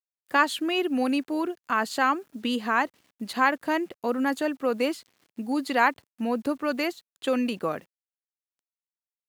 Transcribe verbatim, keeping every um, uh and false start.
Kashmir, Manipur, Assam, Bihar, Jharkhand, Arunachal ᱯᱨᱚᱫᱮশ, Gujarat, Madhya Pradesh, Chandigarh.